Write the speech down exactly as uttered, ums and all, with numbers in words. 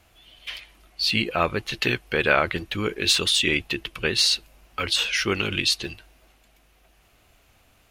Sie arbeitete bei der Agentur Associated Press als Journalistin.